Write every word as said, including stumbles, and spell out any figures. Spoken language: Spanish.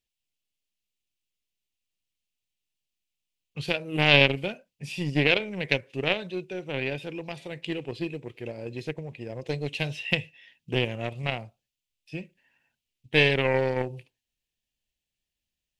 O sea, la verdad, si llegaran y me capturaran, yo trataría de ser lo más tranquilo posible, porque la verdad yo sé como que ya no tengo chance de ganar nada, ¿sí? Pero